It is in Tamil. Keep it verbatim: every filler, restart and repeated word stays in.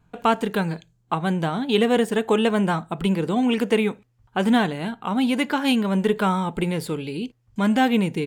பார்த்துருக்காங்க. அவன் தான் இளவரசரை கொல்ல வந்தான் அப்படிங்கிறதும் அவங்களுக்கு தெரியும். அதனால அவன் எதுக்காக இங்க வந்திருக்கான் அப்படின்னு சொல்லி மந்தாகினி தேவி